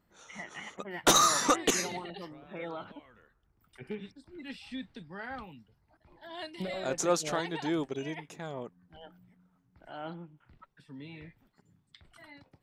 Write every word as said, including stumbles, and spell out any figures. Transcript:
You don't want to go Halo. You just need to shoot the ground. No, that's what I was trying to do, but it didn't count. Um, for me.